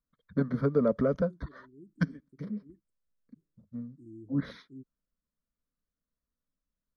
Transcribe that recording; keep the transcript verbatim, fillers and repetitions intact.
Empezando La Plata. Totalmente, totalmente. Ujú. Y Uy, bueno,